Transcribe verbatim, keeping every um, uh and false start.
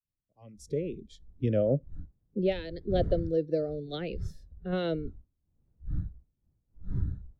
on stage, you know? Yeah, and let them live their own life. Um,